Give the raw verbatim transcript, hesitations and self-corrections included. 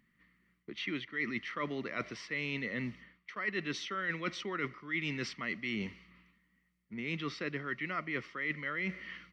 But she was greatly troubled at the saying and tried to discern what sort of greeting this might be. And the angel said to her, "Do not be afraid, Mary,